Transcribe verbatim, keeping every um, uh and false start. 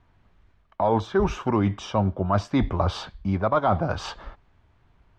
Els seus fruits són comestibles i, de vegades,